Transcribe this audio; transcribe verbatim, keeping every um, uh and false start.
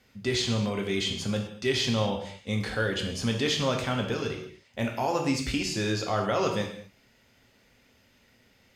additional motivation, some additional encouragement, some additional accountability. And all of these pieces are relevant